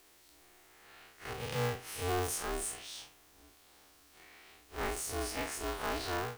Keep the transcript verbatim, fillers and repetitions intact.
vierundzwanzig. Meinst du sechs noch weiter?